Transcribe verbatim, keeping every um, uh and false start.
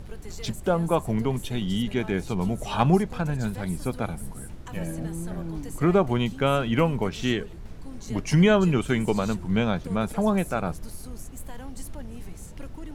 집단과 공동체 이익에 대해서 너무 과몰입하는 현상이 있었다라는 거예요. 예. 그러다 보니까 이런 것이 뭐 중요한 요소인 것만은 분명하지만 상황에 따라서